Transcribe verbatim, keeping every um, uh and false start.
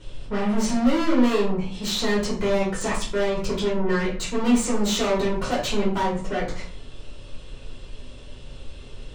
When his moo mean, he shouted the exasperated young knight, releasing the shoulder and clutching him by the throat.